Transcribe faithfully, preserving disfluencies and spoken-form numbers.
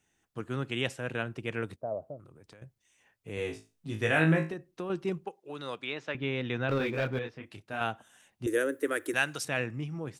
porque uno quería saber realmente qué era lo que estaba pasando, ¿cachai? Eh, literalmente todo el tiempo uno no piensa que Leonardo DiCaprio es el que está literalmente maquinándose al mismo